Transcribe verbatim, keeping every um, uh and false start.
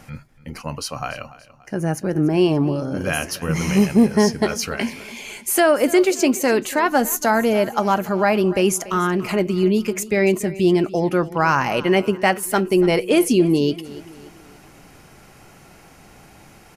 in Columbus, Ohio. Because that's where the man was. That's where the man is. That's right. So it's interesting. So Treva started a lot of her writing based on kind of the unique experience of being an older bride. And I think that's something that is unique.